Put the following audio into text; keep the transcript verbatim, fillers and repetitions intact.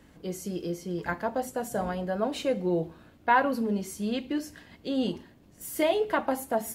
esse, esse, a capacitação ainda não chegou para os municípios e sem capacitação